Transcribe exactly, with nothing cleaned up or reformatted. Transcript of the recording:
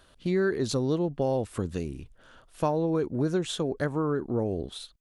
Here is a little ball for thee. Follow it whithersoever it rolls.